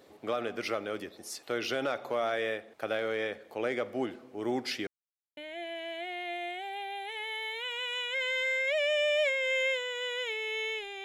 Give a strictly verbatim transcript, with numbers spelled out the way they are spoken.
glavne državne odvjetnice. To je žena koja je, kada joj je kolega Bulj uručio